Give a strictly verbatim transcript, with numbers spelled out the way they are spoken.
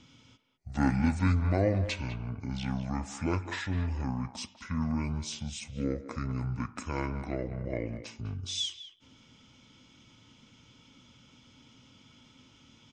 The living mountain is a reflection her experiences walking in the Cairngorm Mountains.